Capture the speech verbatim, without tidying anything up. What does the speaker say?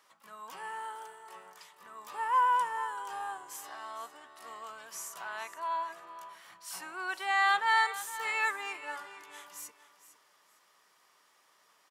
Noel, Noel, Salvador, Saigon, Sudan and Syria.